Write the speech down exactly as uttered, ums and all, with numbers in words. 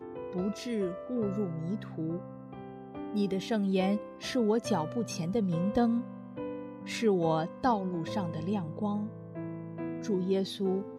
不致误入迷途。你的圣言是我脚步前的明灯，是我道路上的亮光。主耶稣，